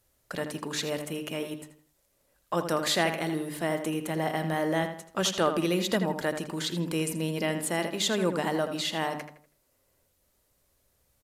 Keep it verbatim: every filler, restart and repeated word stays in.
kratikus értékeit. A tagság előfeltétele emellett a stabil és demokratikus intézményrendszer és a jogállamiság.